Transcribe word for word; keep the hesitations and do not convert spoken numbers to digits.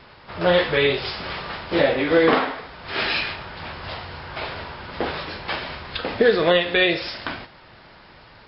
Plant based. Yeah, do right. Here's a lamp base.